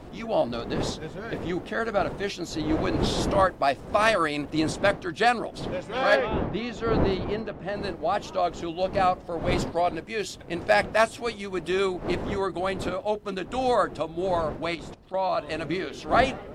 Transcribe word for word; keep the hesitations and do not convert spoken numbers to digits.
You all know this. That's right. If you cared about efficiency, you wouldn't start by firing the inspector generals. That's right. right? These are the independent watchdogs who look out for waste, fraud, and abuse. In fact, that's what you would do if you were going to open the door to more waste, fraud, and abuse, right?